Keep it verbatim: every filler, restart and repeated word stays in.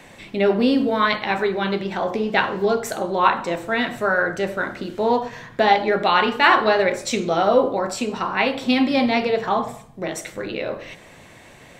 You know, we want everyone to be healthy. That looks a lot different for different people, but your body fat, whether it's too low or too high, can be a negative health risk for you.